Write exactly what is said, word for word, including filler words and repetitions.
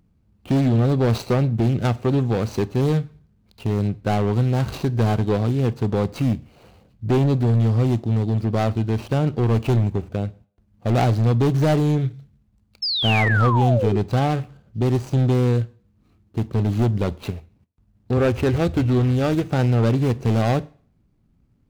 توی یونان باستان به این افراد واسطه که در واقع نقش درگاه‌های ارتباطی بین دنیاهای گوناگون رو بر عهده داشتن اوراکل میگفتن. حالا از اینا بگذریم، قرن‌ها بیایم جلوتر برسیم به تکنولوژی بلاکچین. اوراکل ها تو دنیای فناوری اطلاعات